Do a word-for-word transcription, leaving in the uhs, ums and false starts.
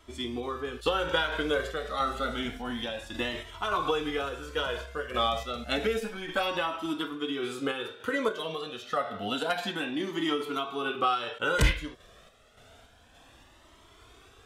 to see more of him. So I'm back from there, Stretch Armstrong video for you guys today. I don't blame you guys, this guy is freaking awesome. And basically we found out through the different videos, this man is pretty much almost indestructible. There's actually been a new video that's been uploaded by another YouTuber.